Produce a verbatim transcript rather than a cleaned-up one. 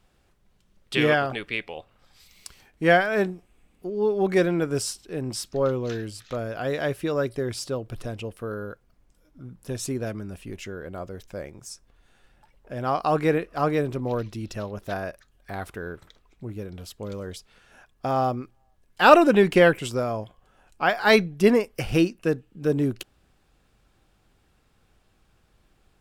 do yeah. it with new people. Yeah, and we'll, we'll get into this in spoilers, but I, I feel like there's still potential for to see them in the future and other things. And I'll, I'll get it. I'll get into more detail with that after we get into spoilers. Um, out of the new characters, though, I, I didn't hate the the new.